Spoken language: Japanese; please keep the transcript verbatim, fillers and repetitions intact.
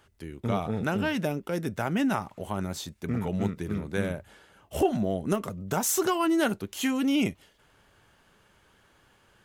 というか、うんうんうん、長い段階でダメなお話って僕は思っているので、うんうんうんうん、本もなんか出す側になると急に